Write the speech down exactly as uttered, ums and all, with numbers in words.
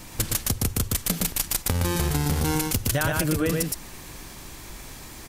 Yeah, I think we win.